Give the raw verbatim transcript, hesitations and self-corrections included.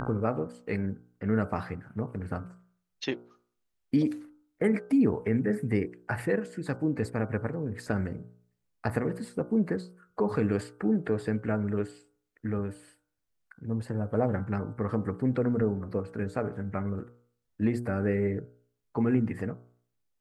colgados en, en una página, ¿no? Que nos dan. Sí. Y el tío, en vez de hacer sus apuntes para preparar un examen, a través de sus apuntes, coge los puntos, en plan, los, los, no me sale la palabra, en plan, por ejemplo, punto número uno, dos, tres, ¿sabes? En plan, lo- lista de, como el índice, ¿no?